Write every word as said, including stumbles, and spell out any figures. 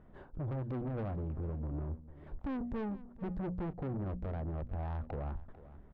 rũhonge-inĩ rwa igũrũ mũno. Pupu, nĩ tuo tũkũnyota nyota yakwa.